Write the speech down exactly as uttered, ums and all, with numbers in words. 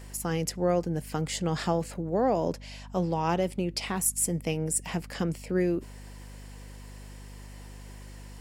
science world and the functional health world, a lot of new tests and things have come through